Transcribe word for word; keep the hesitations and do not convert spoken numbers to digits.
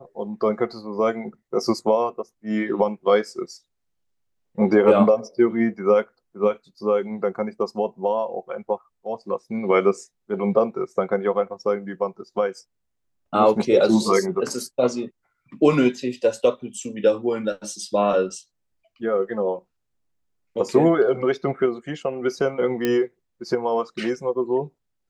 Und dann könntest du sagen, es ist wahr, dass die Wand weiß ist. Und die Redundanztheorie, die sagt, die sagt sozusagen, dann kann ich das Wort wahr auch einfach rauslassen, weil das redundant ist. Dann kann ich auch einfach sagen, die Wand ist weiß. Ah, okay, also sagen, es, ist, es ist quasi unnötig, das doppelt zu wiederholen, dass es wahr ist. Ja, genau. Hast okay. du in Richtung Philosophie schon ein bisschen irgendwie, bisschen mal was gelesen oder so?